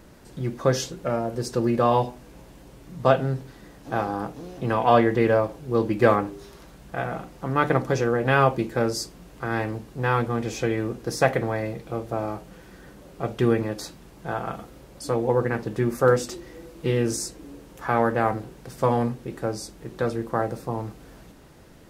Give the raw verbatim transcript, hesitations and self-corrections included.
you push uh, this delete all button, uh, you know, all your data will be gone. Uh, I'm not going to push it right now because I'm now going to show you the second way of, uh, of doing it. Uh, so what we're going to have to do first is power down the phone, because it does require the phone